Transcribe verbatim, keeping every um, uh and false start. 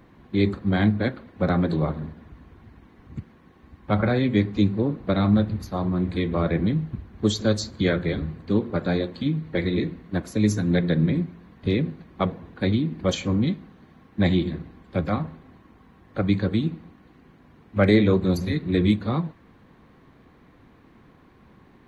एक man pack बरामद हुआ है। पकड़ाए व्यक्ति को बरामद सामान के बारे में पूछताछ किया गया तो बताया कि पहले नक्सली संगठन में थे, अब कई वर्षों में नहीं है तथा कभी कभी बड़े लोगों से लेवी का